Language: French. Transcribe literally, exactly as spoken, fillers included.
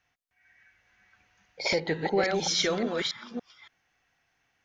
Cette coalition